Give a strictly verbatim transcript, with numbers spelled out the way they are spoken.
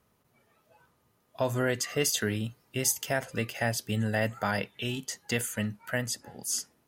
Over its history, East Catholic has been led by eight different principals.